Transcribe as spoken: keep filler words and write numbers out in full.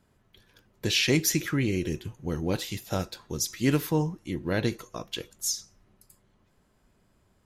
The shapes he created were what he thought was beautiful, erratic objects.